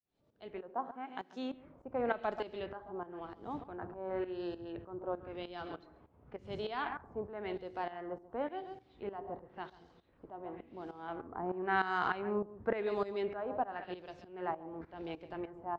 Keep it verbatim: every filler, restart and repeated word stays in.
El pilotaje, aquí sí que hay una parte de pilotaje manual, ¿no? Con aquel control que veíamos, que sería simplemente para el despegue y el aterrizaje. Y también, bueno, hay, una, hay un previo movimiento ahí para la calibración de la I M U también, que también se hace.